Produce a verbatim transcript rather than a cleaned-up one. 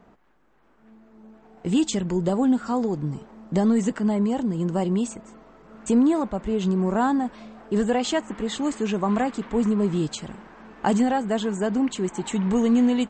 Вечер был довольно холодный, да ну и закономерно, январь месяц. Темнело по-прежнему рано, и возвращаться пришлось уже во мраке позднего вечера. Один раз даже в задумчивости чуть было не налетел